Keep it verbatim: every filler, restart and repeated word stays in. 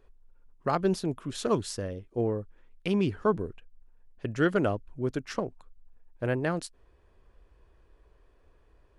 Robinson Crusoe, say, or Amy Herbert, had driven up with a trunk and announced